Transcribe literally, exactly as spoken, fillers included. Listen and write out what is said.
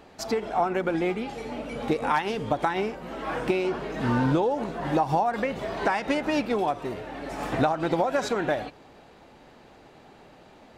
State honourable lady के आए बताएं कि लोग लाहौर में ताइपे पे क्यों आते हैं। लाहौर में तो बहुत रेस्टोरेंट है।